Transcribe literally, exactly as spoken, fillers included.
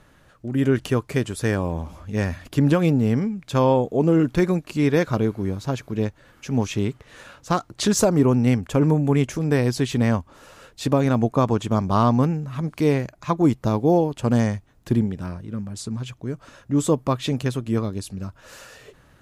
우리를 기억해 주세요. 예, 김정희님, 저 오늘 퇴근길에 가려고요. 사십구 제 추모식. 칠삼일오님, 젊은 분이 추운데 애쓰시네요. 지방이나 못 가보지만 마음은 함께 하고 있다고 전해드립니다. 이런 말씀 하셨고요. 뉴스 언박싱 계속 이어가겠습니다.